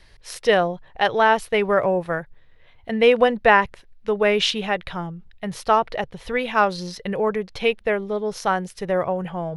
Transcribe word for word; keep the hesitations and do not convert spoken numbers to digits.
Still, at last they were over, and they went back the way she had come, and stopped at the three houses in order to take their little sons to their own home.